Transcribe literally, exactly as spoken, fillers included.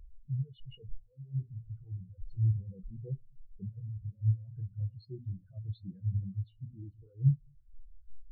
Is there a special power that can control the destinies of other people? The might make one walk unconsciously to accomplish the ends of the most scrupulous brain?